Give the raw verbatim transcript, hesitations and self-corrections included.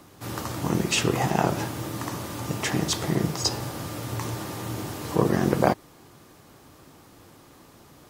I want to make sure we have the transparent foreground to back.